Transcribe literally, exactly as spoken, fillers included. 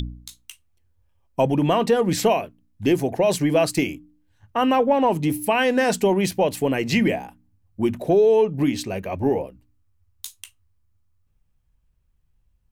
Obudu Mountain Resort dey for Cross River State and na one of the finest tourist spots for Nigeria with cold breeze like abroad.